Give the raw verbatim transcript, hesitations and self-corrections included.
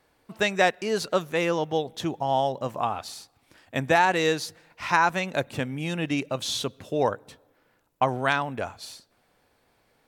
something that is available to all of us, and that is having a community of support around us.